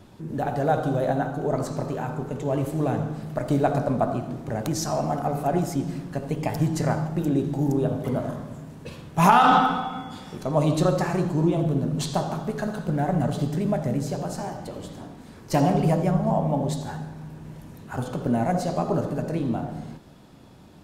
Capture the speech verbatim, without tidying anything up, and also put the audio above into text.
Tidak ada lagi, wahai anakku, orang seperti aku kecuali fulan. Pergilah ke tempat itu. Berarti Salman Al-Farisi ketika hijrah pilih guru yang benar. Paham? Kalau mau hijrah cari guru yang benar. Ustaz, tapi kan kebenaran harus diterima dari siapa saja, Ustaz. Jangan lihat yang ngomong, Ustaz. Harus kebenaran siapapun harus kita terima.